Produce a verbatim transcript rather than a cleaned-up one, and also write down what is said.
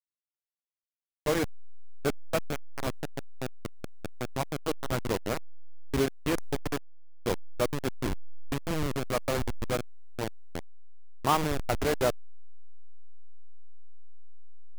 To jest nagrodę, który jest mamy agregat